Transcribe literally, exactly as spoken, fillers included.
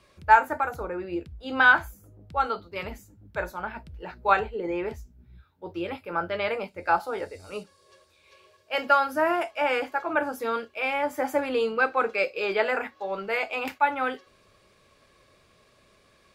adaptarse para sobrevivir. Y más cuando tú tienes personas a las cuales le debes o tienes que mantener, en este caso ella tiene un hijo. Entonces eh, esta conversación eh, se hace bilingüe porque ella le responde en español